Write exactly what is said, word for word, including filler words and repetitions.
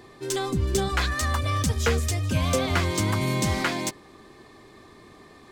No, no, I'll never trust again.